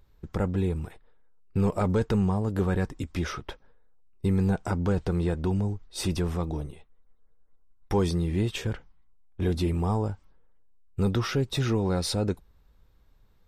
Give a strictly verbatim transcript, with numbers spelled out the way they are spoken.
проблемы. Но об этом мало говорят и пишут. Именно об этом я думал, сидя в вагоне. Поздний вечер, людей мало, на душе тяжелый осадок